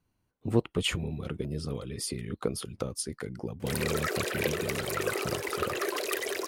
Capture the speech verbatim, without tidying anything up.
Вот почему мы организовали серию консультаций как глобального, так и регионального характера.